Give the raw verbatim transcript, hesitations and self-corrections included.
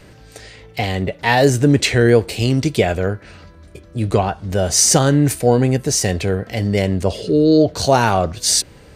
And as the material came together, you got the sun forming at the center, and then the whole cloud